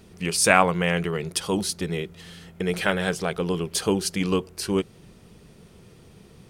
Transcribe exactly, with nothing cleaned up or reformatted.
your salamander and toasting it, and it kind of has like a little toasty look to it.